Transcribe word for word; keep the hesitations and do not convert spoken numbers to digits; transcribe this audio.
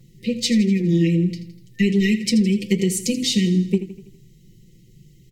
Picture in your mind. I'd like to make a distinction between